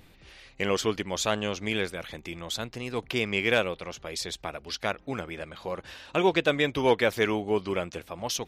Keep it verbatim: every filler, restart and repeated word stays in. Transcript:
En los últimos años, miles de argentinos han tenido que emigrar a otros países para buscar una vida mejor, algo que también tuvo que hacer Hugo durante el famoso